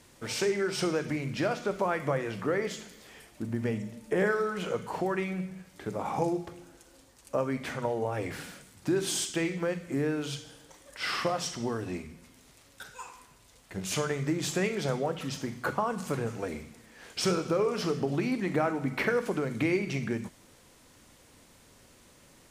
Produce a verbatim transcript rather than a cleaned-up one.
our Savior, so that being justified by his grace, we'd be made heirs according to the hope of eternal life. This statement is trustworthy. Concerning these things, I want you to speak confidently, so that those who have believed in God will be careful to engage in good